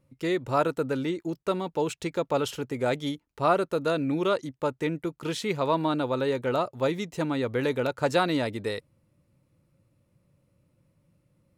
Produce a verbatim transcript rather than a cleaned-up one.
K ಭಾರತದಲ್ಲಿ ಉತ್ತಮ ಪೌಷ್ಠಿಕ ಫಲಶ್ರುತಿಗಾಗಿ ಭಾರತದ ನೂರಾ ಇಪ್ಪತ್ತೆಂಟು ಕೃಷಿ ಹವಾಮಾನ ವಲಯಗಳ ವೈವಿಧ್ಯಮಯ ಬೆಳೆಗಳ ಖಜಾನೆಯಾಗಿದೆ.